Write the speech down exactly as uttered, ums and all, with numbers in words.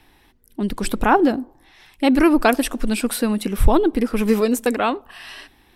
Он такой, что правда? Я беру его карточку, подношу к своему телефону, перехожу в его Инстаграм,